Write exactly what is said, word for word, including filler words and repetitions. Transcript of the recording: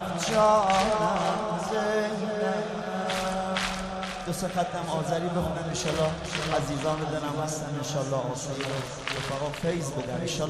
جانم زینب. دو سه خطم آذری بخونم انشالله عزیزان دلم هستن، انشالله آسایی رفقا فیض بدن انشالله.